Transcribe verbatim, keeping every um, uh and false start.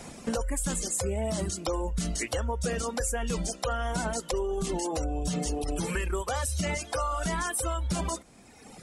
Lo que estás haciendo, te llamo pero me sale ocupado. Tú me robaste el corazón como